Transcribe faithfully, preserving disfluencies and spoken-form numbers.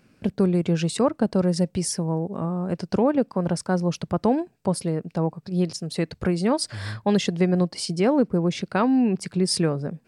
Ртули, режиссер, который записывал э, этот ролик, он рассказывал, что потом, после того, как Ельцин все это произнес, mm-hmm. он еще две минуты сидел, и по его щекам текли слезы.